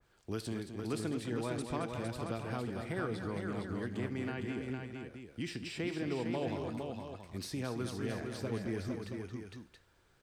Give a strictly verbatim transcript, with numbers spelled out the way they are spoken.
Listening, listening, listening to your last podcast about how your hair is growing out weird gave me an idea. You should shave it into a mohawk and see how Liz reacts. That would be a hoot.